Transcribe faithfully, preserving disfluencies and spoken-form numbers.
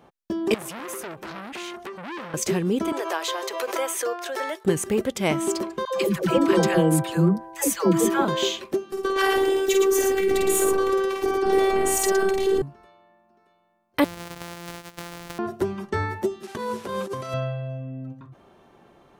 Is your soap harsh? Asked Harmeet and Natasha to put their soap through the litmus paper test. If the paper turns blue, the soap is harsh. I choose beauty soap, Mister Blue.